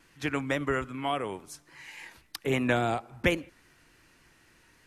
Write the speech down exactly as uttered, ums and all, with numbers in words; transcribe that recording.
original member of the Models in uh, bent